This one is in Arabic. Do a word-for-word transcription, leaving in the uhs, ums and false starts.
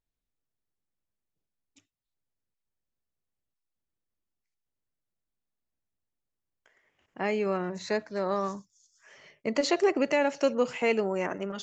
ايوه شكله اه. انت شكلك بتعرف تطبخ حلو يعني، ما